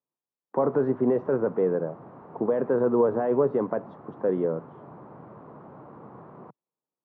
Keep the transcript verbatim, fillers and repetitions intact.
Portes i finestres de pedra, cobertes a dues aigües i amb patis posteriors.